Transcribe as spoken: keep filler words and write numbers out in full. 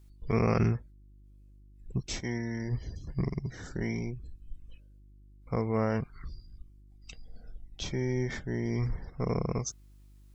one, two, three, alright, two, three, four.